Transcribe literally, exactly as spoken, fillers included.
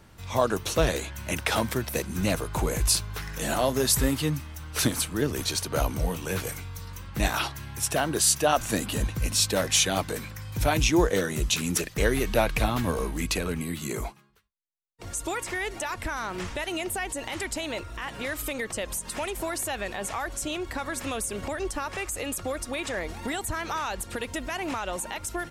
harder play, and comfort that never quits. And all this thinking, it's really just about more living. Now, it's time to stop thinking and start shopping. Find your Ariat jeans at Ariat dot com or a retailer near you. SportsGrid dot com. Betting insights and entertainment at your fingertips twenty-four seven as our team covers the most important topics in sports wagering. Real-time odds, predictive betting models, expert